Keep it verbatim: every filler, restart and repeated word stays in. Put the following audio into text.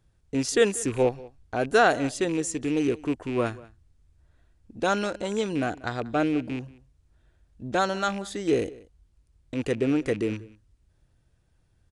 Nhyiren si hɔ. Ada a nhyiren no si do no yɛ kurukuruwa. Dan no enyim na ahaban no gu. Dan no n'ahosuo yɛ nkedem nkedem.